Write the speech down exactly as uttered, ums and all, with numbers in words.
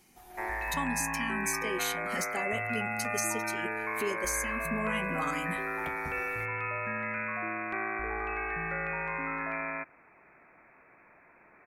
Thomastown station has direct link to the city via the South Morang Line.